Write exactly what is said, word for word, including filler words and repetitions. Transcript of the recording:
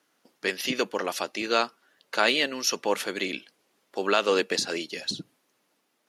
Vencido por la fatiga, caí en un sopor febril, poblado de pesadillas.